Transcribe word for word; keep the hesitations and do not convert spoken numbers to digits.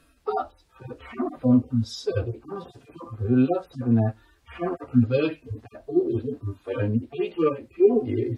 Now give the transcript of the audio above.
But for the camera phone concern, the average photographer who loves to have their camera conversion at always looking phone, the age-old pure view is